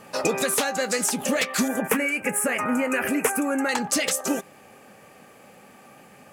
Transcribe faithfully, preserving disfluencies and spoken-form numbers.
Und weshalb erwähnst du Crack-Kure Pflegezeiten? Hiernach liegst du in meinem Textbuch.